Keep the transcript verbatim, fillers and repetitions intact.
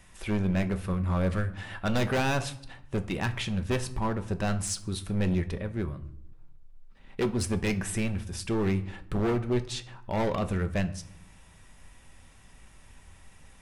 through the megaphone, however, and I grasped that the action of this part of the dance was familiar to everyone. It was the big scene of the story, toward which all other events